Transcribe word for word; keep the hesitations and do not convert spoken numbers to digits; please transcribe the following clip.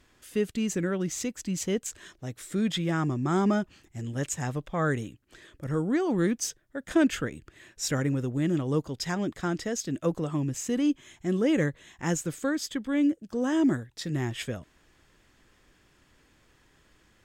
fifties and early sixties hits like Fujiyama Mama and Let's Have a Party. But her real roots are country, starting with a win in a local talent contest in Oklahoma City and later as the first to bring glamour to Nashville.